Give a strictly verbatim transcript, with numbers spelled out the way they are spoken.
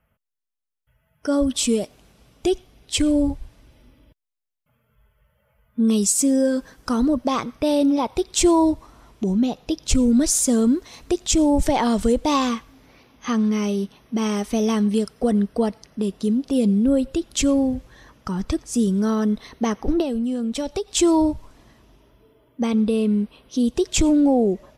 Câu chuyện Tích Chu. Ngày xưa có một bạn tên là Tích Chu. Bố mẹ Tích Chu mất sớm, Tích Chu phải ở với bà. Hàng ngày bà phải làm việc quần quật để kiếm tiền nuôi Tích Chu. Có thức gì ngon bà cũng đều nhường cho Tích Chu. Ban đêm khi Tích Chu ngủ,